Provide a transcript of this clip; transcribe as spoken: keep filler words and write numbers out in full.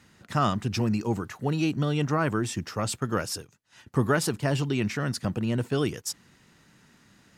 to join the over twenty-eight million drivers who trust Progressive. Progressive Casualty Insurance Company and Affiliates.